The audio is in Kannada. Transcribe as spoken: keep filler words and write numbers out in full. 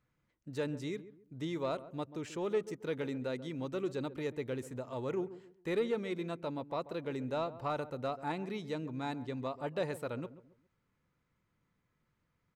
ಜಂಜೀರ್, ದೀವಾರ್ ಮತ್ತು ಶೋಲೆ ಚಿತ್ರಗಳಿಂದಾಗಿ ಮೊದಲು ಜನಪ್ರಿಯತೆ ಗಳಿಸಿದ ಅವರು, ತೆರೆಯ ಮೇಲಿನ ತಮ್ಮ ಪಾತ್ರಗಳಿಂದ ಭಾರತದ ಆಂಗ್ರೀ ಯಂಗ್ ಮ್ಯಾನ್ ಎಂಬ ಅಡ್ಡಹೆಸರನ್ನು